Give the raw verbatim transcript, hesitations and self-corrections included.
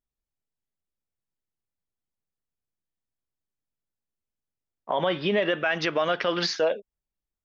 Ama yine de bence bana kalırsa